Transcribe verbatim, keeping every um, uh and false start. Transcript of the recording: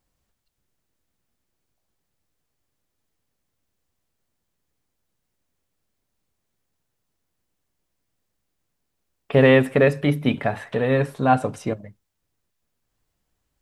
¿Querés, querés pisticas? ¿Querés las opciones?